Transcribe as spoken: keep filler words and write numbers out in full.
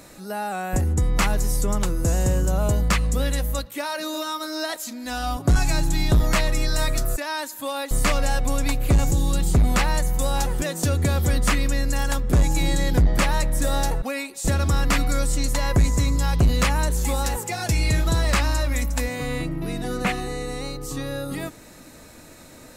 Lie, I just wanna lay low, but if I gotta, I'ma let you know. My guys be already like a task force, so that boy be careful what you ask for. Bet your girlfriend dreaming that I'm picking in the back door. Wait, shout out my new girl, she's everything I could ask for. She said, Scotty, you're my everything. We know that it ain't true. You're